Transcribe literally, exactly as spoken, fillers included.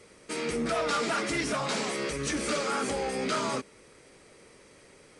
Comme un partisan, tu feras mon nom.